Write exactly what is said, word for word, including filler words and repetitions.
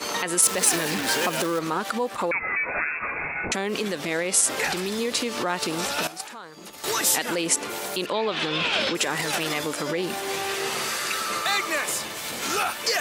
as a specimen of the remarkable poetry shown in the various diminutive writings of his time, at least in all of them which I have been able to read.